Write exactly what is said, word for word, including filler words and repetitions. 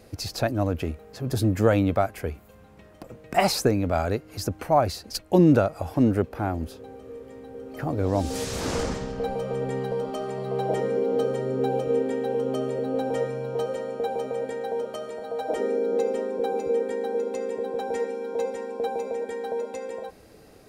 It is technology, so it doesn't drain your battery. But the best thing about it is the price. It's under a hundred pounds. You can't go wrong.